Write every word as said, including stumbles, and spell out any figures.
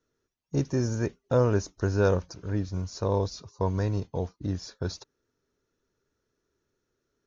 It is the earliest preserved written source for many of its historians.